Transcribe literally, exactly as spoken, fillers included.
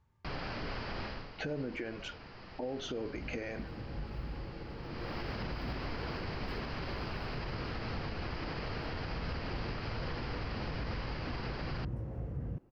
Termagant also became